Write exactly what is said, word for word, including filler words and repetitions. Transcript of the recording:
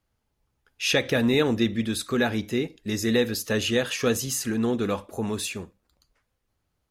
Chaque année en début de scolarité, les élèves stagiaires choisissent le nom de leur promotion.